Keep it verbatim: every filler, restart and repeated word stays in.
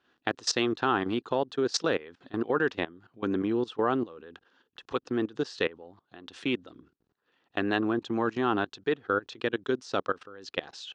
At the same time he called to a slave, and ordered him, when the mules were unloaded, to put them into the stable, and to feed them, and then went to Morgiana to bid her to get a good supper for his guest.